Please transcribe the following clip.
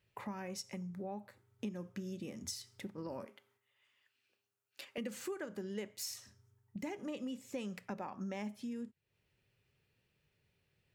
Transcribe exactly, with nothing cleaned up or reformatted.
Christ and walk in obedience to the Lord. And the fruit of the lips, that made me think about Matthew